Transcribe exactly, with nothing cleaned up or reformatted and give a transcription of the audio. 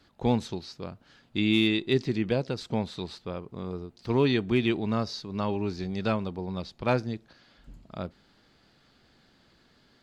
консульства. И эти ребята с консульства, трое были у нас в Наврузе, недавно был у нас праздник.